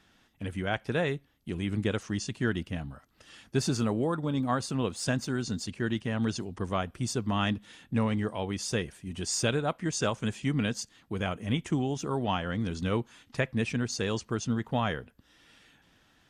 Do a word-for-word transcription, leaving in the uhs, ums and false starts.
And if you act today, you'll even get a free security camera. This is an award-winning arsenal of sensors and security cameras that will provide peace of mind knowing you're always safe. You just set it up yourself in a few minutes without any tools or wiring. There's no technician or salesperson required.